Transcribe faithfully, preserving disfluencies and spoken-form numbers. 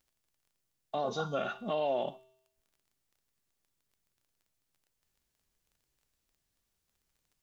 哦，真的哦，